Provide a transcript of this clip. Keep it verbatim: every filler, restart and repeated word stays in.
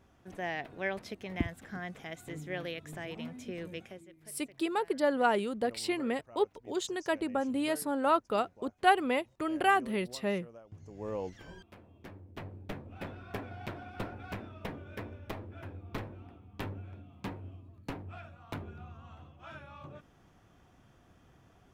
The World Chicken Dance Contest is really exciting too because it puts सिक्किमक जलवायु दक्षिण में उप उष्णकटिबंधीय सँ लऽ कऽ उत्तर में टुंड्रा धरि छै।